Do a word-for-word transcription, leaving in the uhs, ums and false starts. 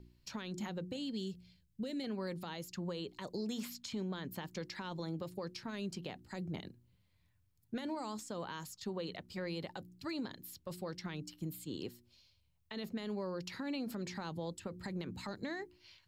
trying to have a baby, women were advised to wait at least two months after traveling before trying to get pregnant. Men were also asked to wait a period of three months before trying to conceive. And if men were returning from travel to a pregnant partner,